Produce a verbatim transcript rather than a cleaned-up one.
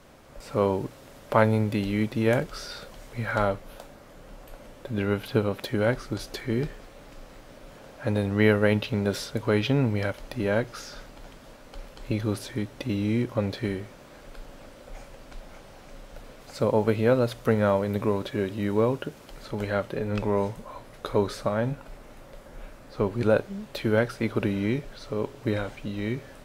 So finding du dx, we have the derivative of two x is two, and then rearranging this equation, we have dx equals to du on two. So over here, let's bring our integral to the u world. So we have the integral of cosine. So we let two x equal to u, so we have u